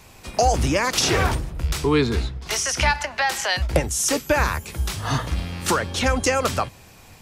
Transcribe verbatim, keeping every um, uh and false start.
all the action. Who is this? This is Captain Benson. And sit back for a countdown of the